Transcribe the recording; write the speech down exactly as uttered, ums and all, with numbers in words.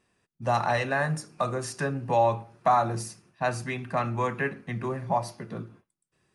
The island's Augustenborg Palace has been converted into a hospital.